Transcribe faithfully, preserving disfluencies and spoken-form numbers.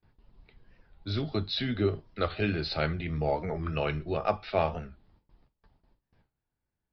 Suche Züge nach Hildesheim, die morgen um neun Uhr abfahren.